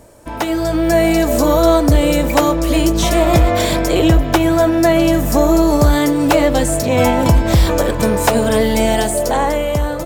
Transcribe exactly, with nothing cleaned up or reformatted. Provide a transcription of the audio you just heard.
Любила на его, на его плече. Ты любила наяву, а не во сне. В этом феврале растаял.